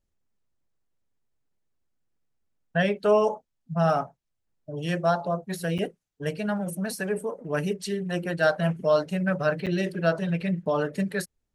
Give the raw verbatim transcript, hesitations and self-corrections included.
नहीं तो, हाँ, ये बात तो आपकी सही है। लेकिन हम उसमें सिर्फ वही चीज लेके जाते हैं, पॉलिथीन में भर के लेके जाते हैं, लेकिन पॉलिथीन के